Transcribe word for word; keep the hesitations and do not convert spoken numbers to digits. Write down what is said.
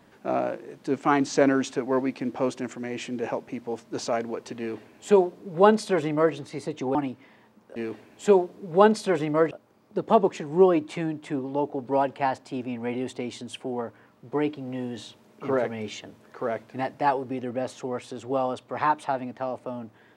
uh, to find centers to where we can post information to help people decide what to do. So once there's an emergency situation, do. So once there's an emergency, the public should really tune to local broadcast T V and radio stations for breaking news Correct. information. Correct. And that, that would be their best source, as well as perhaps having a telephone